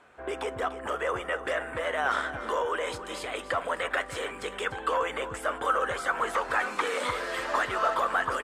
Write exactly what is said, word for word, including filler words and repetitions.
Pick it up, no be win a bembera. Go let's tisha ikamone kachenje. Keep going, example, lesha mwezo kanje. Kwa niwa kwa mano